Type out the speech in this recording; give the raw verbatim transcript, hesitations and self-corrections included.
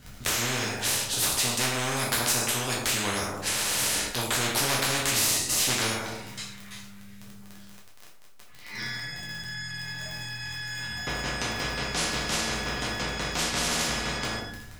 se sortir deux mains grâce à tour et puis voilà. Donc euh, cours à et puis Siega.